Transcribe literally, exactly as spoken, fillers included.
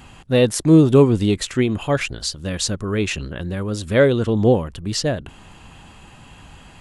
They had smoothed over the extreme harshness of their separation, and there was very little more to be said.